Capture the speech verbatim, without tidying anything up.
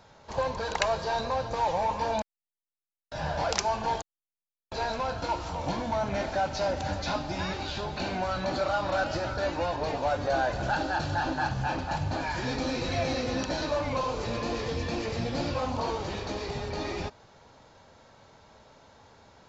হনুমানের কাছে ছাপ দিয়ে সুখী মানুষ রাম রাজ্যেতে বগল বাজায়।